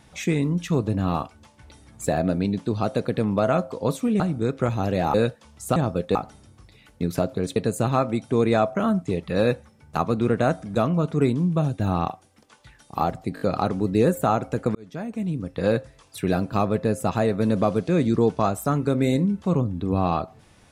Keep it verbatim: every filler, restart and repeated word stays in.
ක්ෂයෙන් චෝදනා. සෑම මිනිත්තු හතකටම වරක් ඔස්ට්‍රේලියාව ප්‍රහාරයක් සයාවට. නිව් සවුත් වේල්ස්ට සහ වික්ටෝරියා ප්‍රාන්තයට තවදුරටත් ගම් වතුරින් බාධා. ආර්ථික අර්බුදය සාර්ථකව ජය ගැනීමට ශ්‍රී ලංකාවට සහාය වන බවට යුරෝපා සංගමයෙන් පොරොන්දුවක්.